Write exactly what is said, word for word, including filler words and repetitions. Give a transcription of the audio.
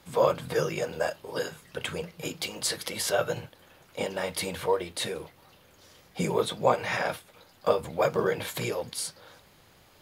vaudevillian that lived between eighteen sixty-seven and nineteen forty-two. He was one half of Weber and Fields'